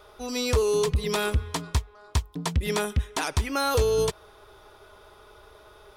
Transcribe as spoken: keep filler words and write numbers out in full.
Umi oh Pima, Pima, ah Pima oh.